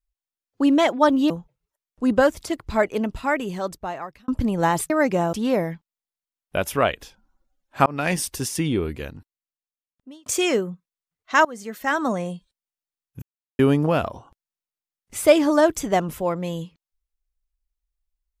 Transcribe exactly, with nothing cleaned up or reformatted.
We met one year ago. We both took part in a party held by our company last year ago. Year. That's right. How nice to see you again. Me too. How is your family? Doing well. Say hello to them for me.